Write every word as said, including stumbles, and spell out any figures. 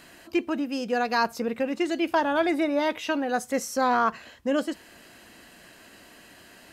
tipo di video, ragazzi, perché ho deciso di fare analisi reaction nella stessa nello stesso